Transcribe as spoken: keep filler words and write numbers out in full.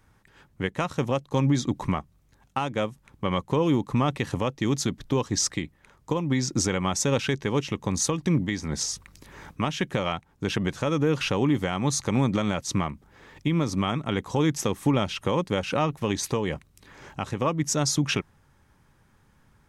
וכך חברת קונביז הוקמה. אגב, במקור היא הוקמה כחברת ייעוץ ופיתוח עסקי. קונביז זה למעשה ראשי תיבות של קונסולטינג ביזנס. מה שקרה זה שבתחילת הדרך שאולי ועמוס קנו נדל"ן לעצמם. עם הזמן, הלקוחות הצטרפו להשקעות והשאר כבר היסטוריה. החברה ביצעה סוג של